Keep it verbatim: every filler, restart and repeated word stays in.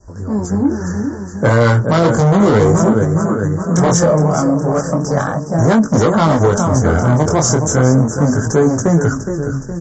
Mm-hmm. Uh, maar ook een nieuwe leven. Was je ook aan het woord van het jaar? Ja, ja dat was ook aan het woord van het jaar. En wat was het uh, in twintig tweeëntwintig?